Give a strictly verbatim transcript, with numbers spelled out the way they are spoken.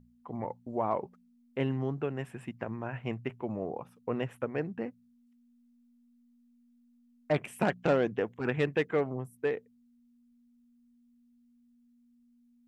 como, wow, el mundo necesita más gente como vos. Honestamente, exactamente, por gente como usted.